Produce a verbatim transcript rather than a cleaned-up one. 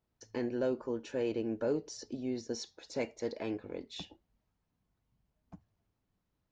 And local trading boats use this protected anchorage.